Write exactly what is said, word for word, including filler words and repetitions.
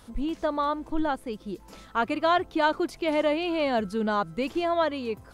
भी तमाम खुलासे किए। आखिरकार क्या कुछ कह रहे हैं अर्जुन, आप देखिए हमारे ये